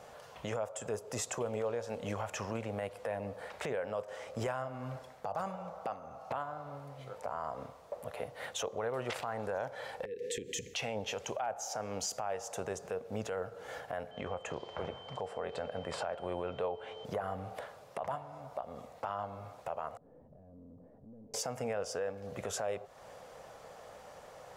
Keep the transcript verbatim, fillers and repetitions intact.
You have to, these two emiolias, and you have to really make them clear, not yam, ba bam, bam, bam, bam. Okay, so whatever you find there uh, to, to change or to add some spice to this the meter, and you have to really go for it and, and decide. We will do yam, ba bam, bam, bam, ba bam. Um, something else, um, because I